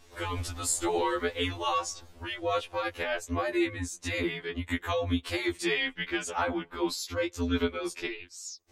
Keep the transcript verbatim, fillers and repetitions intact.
Welcome to the Storm, a Lost Rewatch podcast. My name is Dave, and you could call me Cave Dave because I would go straight to live in those caves.